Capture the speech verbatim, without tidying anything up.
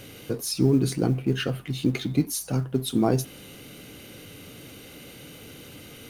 Die Organisation des landwirtschaftlichen Kredits tagte zumeist